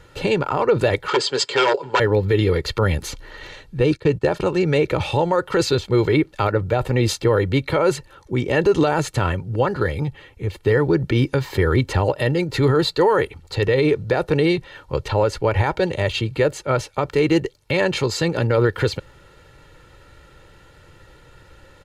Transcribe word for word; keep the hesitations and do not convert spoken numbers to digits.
came out of that Christmas Carol viral video experience. They could definitely make a Hallmark Christmas movie out of Bethany's story, because we ended last time wondering if there would be a fairy tale ending to her story. Today, Bethany will tell us what happened as she gets us updated, and she'll sing another Christmas